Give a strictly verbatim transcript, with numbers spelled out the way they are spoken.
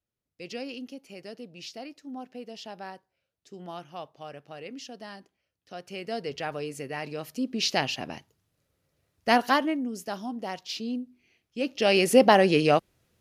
به جای اینکه تعداد بیشتری تومار پیدا شود، تومارها پاره پاره می شدند تا تعداد جوایز دریافتی بیشتر شود. در قرن نوزدهم در چین یک جایزه برای یافت